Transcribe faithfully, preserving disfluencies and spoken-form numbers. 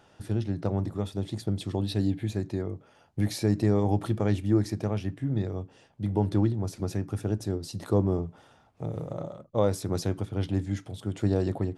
préféré, je l'ai littéralement découvert sur Netflix, même si aujourd'hui ça y est plus, ça a été, euh, vu que ça a été euh, repris par H B O, et cetera, j'ai pu, mais euh, Big Bang Theory, moi c'est ma série préférée, c'est euh, sitcom. euh, euh, ouais, c'est ma série préférée, je l'ai vue, je pense que tu vois, il y a, il y a quoi? Il y a